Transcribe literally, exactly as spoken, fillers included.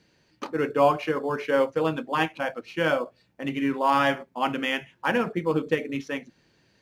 go to a dog show, horse show, fill in the blank type of show, and you can do live on demand. I know people who've taken these things